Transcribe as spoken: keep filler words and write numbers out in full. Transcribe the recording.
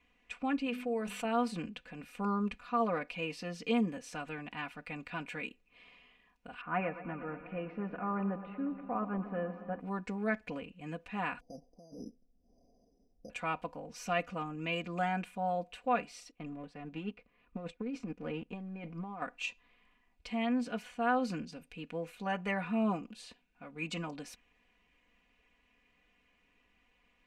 twenty-four thousand confirmed cholera cases in the southern African country. The highest number of cases are in the two provinces that were directly in the path of plague. The tropical cyclone made landfall twice in Mozambique, most recently in mid-March. Tens of thousands of people fled their homes. A regional dis-